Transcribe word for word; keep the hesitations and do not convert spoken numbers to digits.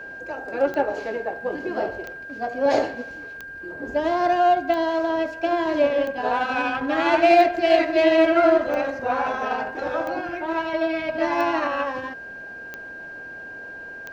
Зарождалась коляда. Вот, запевайте. Запевайте. Зарождалась коляда, на лице миру Господа, коляда.